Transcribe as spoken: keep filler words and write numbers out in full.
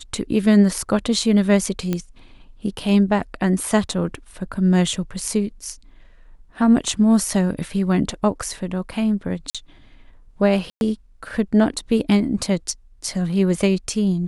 to even the Scottish universities, he came back unsettled for commercial pursuits. How much more so if he went to Oxford or Cambridge, where he could not be entered till he was eighteen.